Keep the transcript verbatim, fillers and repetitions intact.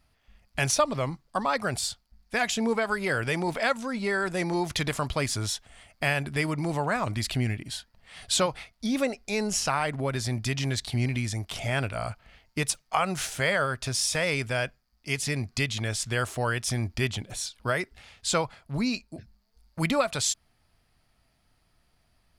And some of them are migrants. They actually move every year. They move every year. They move to different places, and they would move around these communities. So even inside what is Indigenous communities in Canada, it's unfair to say that it's Indigenous, therefore it's Indigenous, right? So we we do have to